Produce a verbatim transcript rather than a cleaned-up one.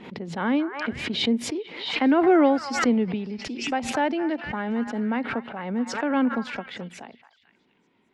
design, efficiency, and overall sustainability by studying the climate and microclimates around construction sites.